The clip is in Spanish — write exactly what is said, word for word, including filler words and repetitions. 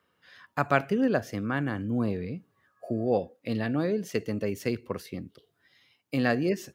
A partir de la semana nueve, jugó en la nueve el setenta y seis por ciento, en la diez